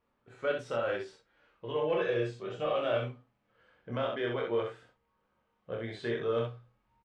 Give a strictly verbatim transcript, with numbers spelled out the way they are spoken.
thread size. I don't know what it is, but it's not an M. It might be a Whitworth. I don't know if you can see it there.